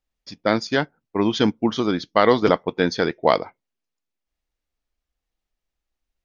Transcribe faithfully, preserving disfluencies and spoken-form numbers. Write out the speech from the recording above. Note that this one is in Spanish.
La capacitancia produce pulsos de disparos de la potencia adecuada.